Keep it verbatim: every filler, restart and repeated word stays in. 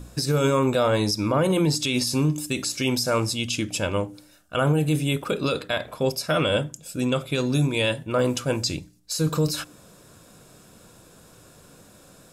What's going on, guys? My name is Jason for the Extreme Sounds YouTube channel, and I'm going to give you a quick look at Cortana for the Nokia Lumia nine twenty. So Cortana